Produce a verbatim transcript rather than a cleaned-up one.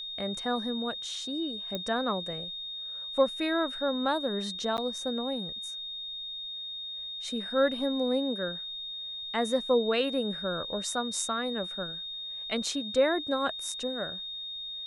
and tell him what she had done all day, for fear of her mother's jealous annoyance. She heard him linger, as if awaiting her or some sign of her, and she dared not stir.